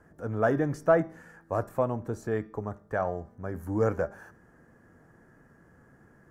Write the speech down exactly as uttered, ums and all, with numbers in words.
Inleidingstyd, wat van om te sê, kom ek tel my woorde.